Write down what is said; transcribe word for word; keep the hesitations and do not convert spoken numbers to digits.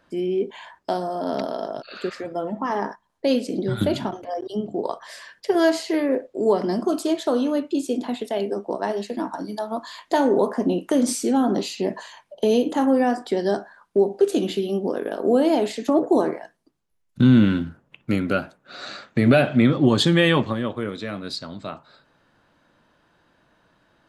及呃，就是文化背景就非常的英国，这个是我能够接受，因为毕竟它是在一个国外的生长环境当中，但我肯定更希望的是，诶，它会让觉得我不仅是英国人，我也是中国人。嗯，明白，明白，明白。我身边也有朋友会有这样的想法，